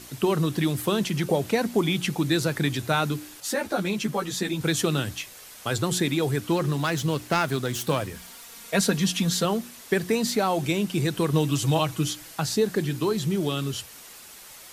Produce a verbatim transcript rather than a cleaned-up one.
retorno triunfante de qualquer político desacreditado certamente pode ser impressionante, mas não seria o retorno mais notável da história. Essa distinção pertence a alguém que retornou dos mortos há cerca de dois mil anos